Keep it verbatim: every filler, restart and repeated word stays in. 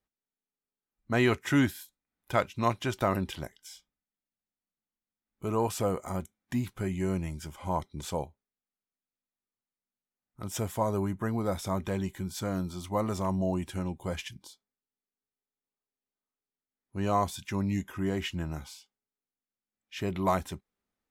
May your truth touch not just our intellects, but also our deeper yearnings of heart and soul. And so, Father, we bring with us our daily concerns as well as our more eternal questions. We ask that your new creation in us shed light